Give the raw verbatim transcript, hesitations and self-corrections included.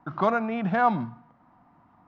You're going to need Him.